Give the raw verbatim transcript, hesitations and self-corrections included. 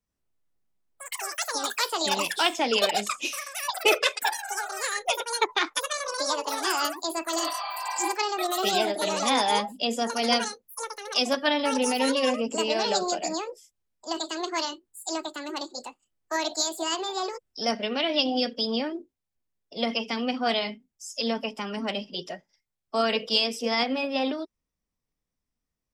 Tiene ocho libros. Pillado terminada. Eso fue la... Esos fueron los primeros libros que escribió Lockhart. Los que están mejor, los que están mejor escritos. Porque Ciudad Media Luna... Los primeros, y en mi opinión, los que están mejor, los que están mejor escritos. Porque Ciudad Media Luna